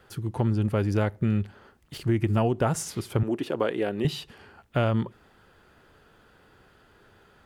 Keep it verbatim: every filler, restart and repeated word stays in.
zugekommen sind, weil sie sagten, ich will genau das, das vermute ich aber eher nicht. Ähm,